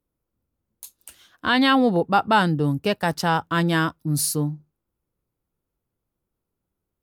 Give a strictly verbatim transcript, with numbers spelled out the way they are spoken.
Anyanwụ bụ kpakpando nke kacha anya nso.